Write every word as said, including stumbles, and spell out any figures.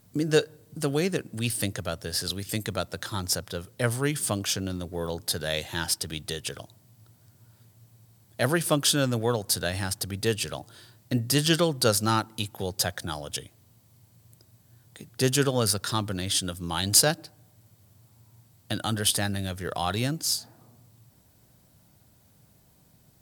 I mean, the the way that we think about this is we think about the concept of every function in the world today has to be digital. Every function in the world today has to be digital. And digital does not equal technology. Okay, digital is a combination of mindset and understanding of your audience